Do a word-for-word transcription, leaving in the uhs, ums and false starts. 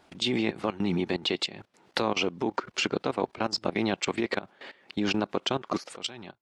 dziwie wolnymi będziecie. To, że Bóg przygotował plan zbawienia człowieka już na początku stworzenia,